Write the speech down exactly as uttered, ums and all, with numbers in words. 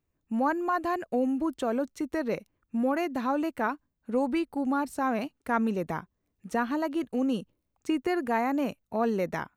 ᱢᱚᱱᱢᱟᱫᱟᱱ ᱚᱢᱵᱩ ᱪᱚᱞᱚᱛ ᱪᱤᱛᱟᱹᱨ ᱨᱮ ᱢᱚᱬᱮ ᱫᱷᱟᱣ ᱞᱮᱠᱟ ᱨᱚᱵᱤ ᱠᱩᱢᱟᱨ ᱥᱟᱣᱮ ᱠᱟᱹᱢᱤ ᱞᱮᱫᱟ, ᱡᱟᱦᱟᱸ ᱞᱟᱹᱜᱤᱫ ᱩᱱᱤ ᱪᱤᱛᱟᱹᱨ ᱜᱟᱭᱟᱱ ᱮ ᱚᱞ ᱞᱮᱫᱟ ᱾